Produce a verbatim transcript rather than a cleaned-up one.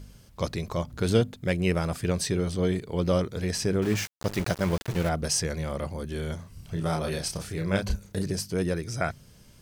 Katinka között, meg nyilván a finanszírozói oldal részéről is. Katinkát nem volt könnyű rábeszélni arra, hogy, hogy vállalja ezt a filmet. Egyrészt ő egy elég zárt